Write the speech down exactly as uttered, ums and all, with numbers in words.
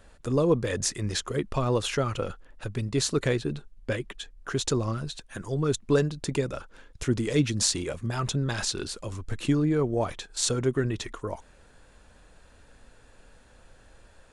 The lower beds in this great pile of strata have been dislocated, baked, crystallized, and almost blended together through the agency of mountain masses of a peculiar white soda-granitic rock.